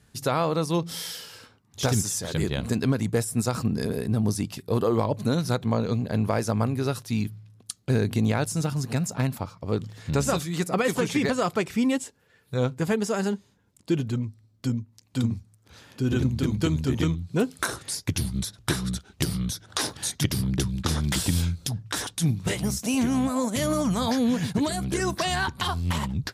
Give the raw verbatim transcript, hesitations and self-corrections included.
da oder so. Das stimmt, ist ja, stimmt, die, ja. sind immer die besten Sachen in der Musik. Oder überhaupt, ne? Das hat mal irgendein weiser Mann gesagt, die äh, genialsten Sachen sind ganz einfach. Aber das ist natürlich jetzt aber ist bei Queen, pass auf, bei Queen jetzt, ja. Da fällt mir so eins an. Düm, düm, düm, düm. Düm, düm, düm, düm, düm, ne?